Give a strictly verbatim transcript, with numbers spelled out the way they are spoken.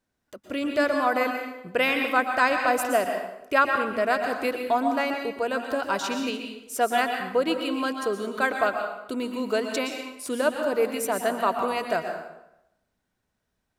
Printer model, brand वा type आसल्यार त्या प्रिंटरा खातीर ऑनलायन उपलब्ध आशिल्ली सगळ्यांत बरी किंमत सोदून काडपाक तुमी गूगलचें सुलभ खरेदी साधन वापरूं येता.